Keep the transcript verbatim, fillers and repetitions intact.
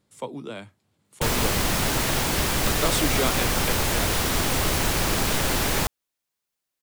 får ud af... Får ud af. Og der synes jeg, at... at